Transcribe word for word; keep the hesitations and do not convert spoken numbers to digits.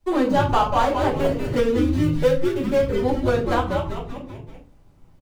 म्हज्या बापाय खातीर ट्रेनीची एक तिकेट बूक करता.